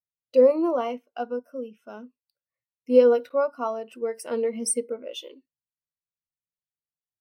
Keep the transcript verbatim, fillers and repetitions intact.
During the life of a Khalifa, the Electoral College works under his supervision.